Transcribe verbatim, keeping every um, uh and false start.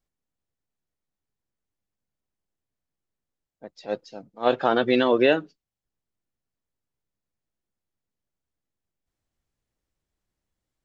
अच्छा अच्छा, और खाना पीना हो गया?